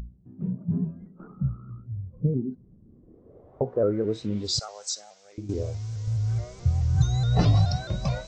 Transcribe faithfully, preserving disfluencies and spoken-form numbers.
Hey, okay, you're listening to Solid Sound Radio.